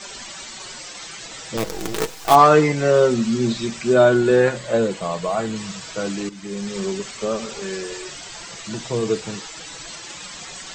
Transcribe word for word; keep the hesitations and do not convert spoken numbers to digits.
Aynı müziklerle, evet abi, aynı müziklerle ilgileniyor olup da e, bu konuda